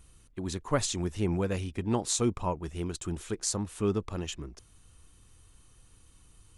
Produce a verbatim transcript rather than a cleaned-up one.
It was a question with him whether he could not so part with him as to inflict some further punishment.